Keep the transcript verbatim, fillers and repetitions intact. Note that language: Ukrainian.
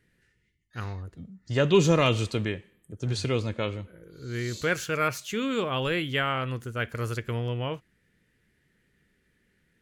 От. Я дуже раджу тобі. Я тобі серйозно кажу. Перший раз чую, але я, ну ти так розрекламував.